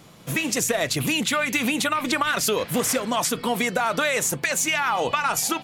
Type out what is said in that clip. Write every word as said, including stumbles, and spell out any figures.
vinte e sete, vinte e oito e vinte e nove de março, você é o nosso convidado especial para a Super